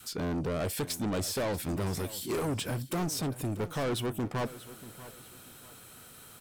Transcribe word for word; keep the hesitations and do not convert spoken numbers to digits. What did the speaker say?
and uh, I fixed them myself, and I was like, huge, I've done something, the car is working properly.